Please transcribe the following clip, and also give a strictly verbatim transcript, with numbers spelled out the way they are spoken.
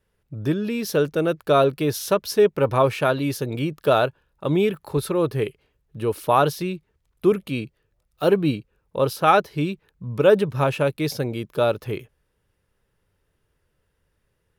दिल्ली सल्तनत काल के सबसे प्रभावशाली संगीतकार अमीर खुसरो थे, जो फ़ारसी, तुर्की, अरबी और साथ ही ब्रज भाषा के संगीतकार थे।